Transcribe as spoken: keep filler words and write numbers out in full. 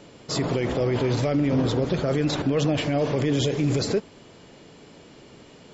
projektowej to jest dwa miliony złotych, a więc można śmiało powiedzieć, że inwestycja